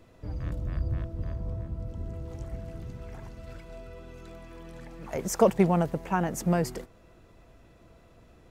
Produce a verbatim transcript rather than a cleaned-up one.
It's got to be one of the planet's most